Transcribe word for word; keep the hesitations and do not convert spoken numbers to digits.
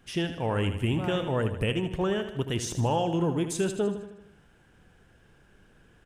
or a vinca or a bedding plant with a small little rig system,